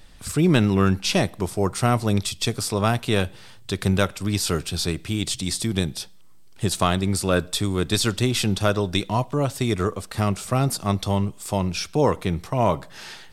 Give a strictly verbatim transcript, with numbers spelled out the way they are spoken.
Freeman learned Czech before traveling to Czechoslovakia to conduct research as a PhD student. His findings led to a dissertation titled The Opera Theatre of Count Franz Anton von Spork in Prague,